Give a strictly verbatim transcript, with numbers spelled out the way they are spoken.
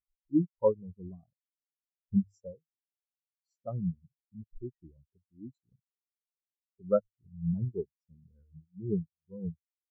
three cardinals alive, himself, Steinman, and the Patriarch of Jerusalem. The rest were mangled somewhere in the ruins of Rome,